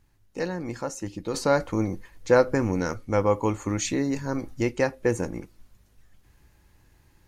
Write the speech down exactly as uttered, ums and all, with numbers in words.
دلم میخواست یکی دو ساعت تو اون جو بمونم و با گلفروشی هم یه گپ بزنیم.